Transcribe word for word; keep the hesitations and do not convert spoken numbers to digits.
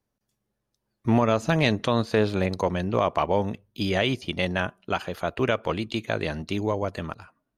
Morazán entonces le encomendó a Pavón y a Aycinena la jefatura política de Antigua Guatemala.